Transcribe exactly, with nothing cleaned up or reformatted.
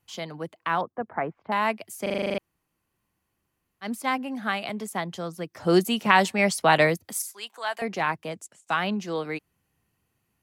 without the price tag. Say I'm snagging high-end essentials like cozy cashmere sweaters, sleek leather jackets, fine jewelry,